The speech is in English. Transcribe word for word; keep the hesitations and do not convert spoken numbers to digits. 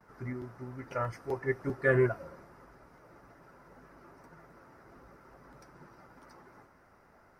crew to be transported to Canada.